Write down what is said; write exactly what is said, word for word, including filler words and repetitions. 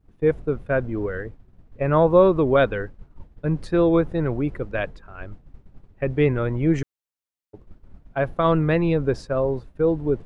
fifth of February, and although the weather, until within a week of that time, had been unusually cold, I found many of the cells filled with